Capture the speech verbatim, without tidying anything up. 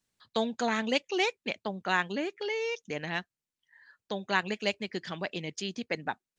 ตรงกลางเล็กๆเนี่ยตรงกลางเล็กๆเนี่ยนะคะตรงกลางเล็กๆเนี่ยคือคำว่า energy ที่เป็นแบบ